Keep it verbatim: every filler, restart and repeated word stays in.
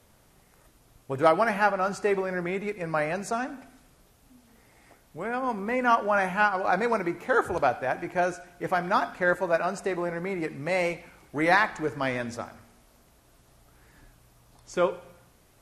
Well, do I want to have an unstable intermediate in my enzyme? Well, I may not want to have, I may want to be careful about that, because if I'm not careful, that unstable intermediate may react with my enzyme. So